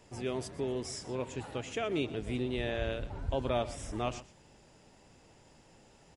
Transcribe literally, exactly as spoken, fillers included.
W związku z uroczystościami w Wilnie obraz nasz